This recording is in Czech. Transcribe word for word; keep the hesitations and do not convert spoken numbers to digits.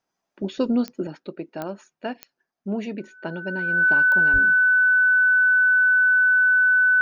Působnost zastupitelstev může být stanovena jen zákonem.